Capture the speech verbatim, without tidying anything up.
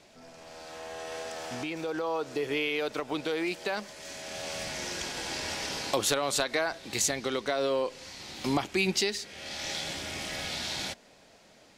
Viéndolo desde otro punto de vista, observamos acá que se han colocado más pinches.